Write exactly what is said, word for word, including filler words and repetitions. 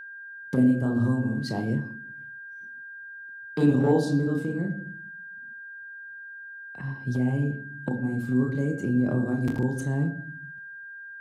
Ben ik dan homo, zei je? Een roze middelvinger? Uh, jij op mijn vloerkleed in je oranje kooltrui?